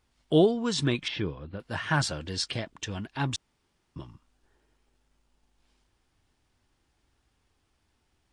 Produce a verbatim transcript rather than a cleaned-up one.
Always make sure that the hazard is kept to an absolute minimum.